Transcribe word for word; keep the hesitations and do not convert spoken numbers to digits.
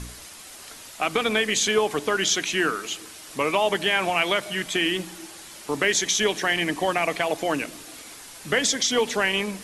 I've been a Navy SEAL for thirty-six years, but it all began when I left U T for basic SEAL training in Coronado, California. Basic SEAL training